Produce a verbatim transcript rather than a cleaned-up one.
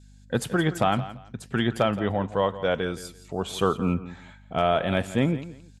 It's a pretty good time. It's a pretty good time to be a horned frog. That is for certain. Uh, and I think